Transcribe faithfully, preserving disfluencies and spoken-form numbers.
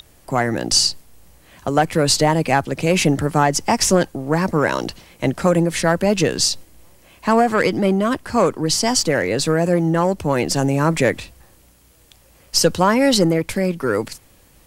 requirements. Electrostatic application provides excellent wraparound and coating of sharp edges. However, it may not coat recessed areas or other null points on the object. Suppliers and their trade group